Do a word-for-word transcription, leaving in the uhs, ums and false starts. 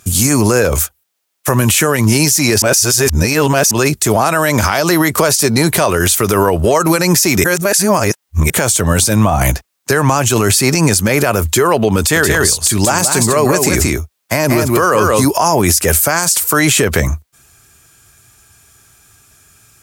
you live. From ensuring easy access to honoring highly requested new colors for their award-winning seating with customers in mind. Their modular seating is made out of durable materials, materials to last, to last and grow, and grow with, with you. you. And, and with, with Burrow, Burrow, you always get fast, free shipping.